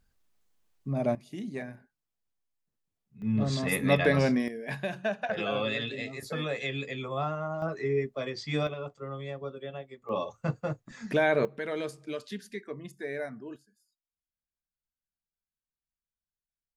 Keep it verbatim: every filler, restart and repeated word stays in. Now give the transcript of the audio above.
Naranjilla. No No, no, sé, no tengo veras. ni idea. La Pero verdad el- que no eso es lo, sé. el- el lo más eh, parecido a la gastronomía ecuatoriana que he probado. Claro, pero los, los chips que comiste eran dulces.